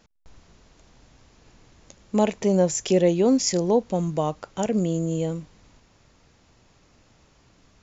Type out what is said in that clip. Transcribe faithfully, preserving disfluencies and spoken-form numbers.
мартыновский район село памбак армения